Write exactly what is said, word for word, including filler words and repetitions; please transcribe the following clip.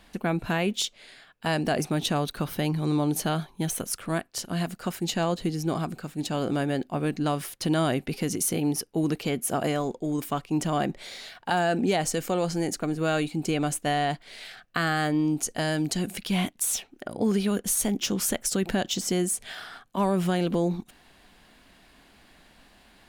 Instagram page. Um, that is my child coughing on the monitor. Yes, that's correct. I have a coughing child. Who does not have a coughing child at the moment? I would love to know, because it seems all the kids are ill all the fucking time. Um, yeah, so follow us on Instagram as well. You can D M us there. And um, don't forget, all of your essential sex toy purchases are available